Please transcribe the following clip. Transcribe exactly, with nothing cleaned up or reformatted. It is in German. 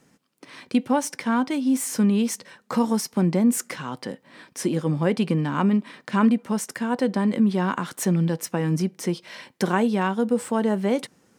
Die Postkarte hieß zunächst Korrespondenzkarte. Zu ihrem heutigen Namen kam die Postkarte dann im Jahr achtzehnhundertzweiundsiebzig, drei Jahre bevor der Welt